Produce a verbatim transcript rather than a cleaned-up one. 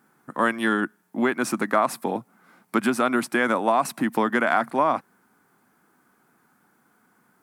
or in your witness of the gospel, but just understand that lost people are going to act lost.